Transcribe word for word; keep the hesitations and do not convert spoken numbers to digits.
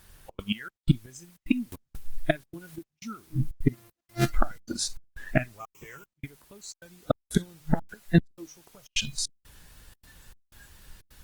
All year he visited England as one of the jury in the prizes, and while there he made a close study of philanthropic and social questions.